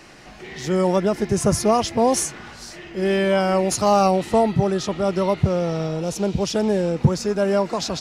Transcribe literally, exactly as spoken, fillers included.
Je, on va bien fêter ça ce soir, je pense. Et euh, on sera en forme pour les championnats d'Europe euh, la semaine prochaine et pour essayer d'aller encore chercher.